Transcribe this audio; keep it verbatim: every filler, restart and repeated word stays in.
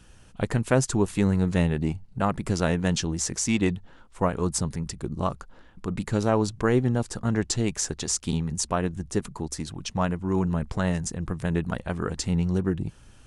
I confessed to a feeling of vanity, not because I eventually succeeded, for I owed something to good luck, but because I was brave enough to undertake such a scheme in spite of the difficulties which might have ruined my plans and prevented my ever attaining liberty.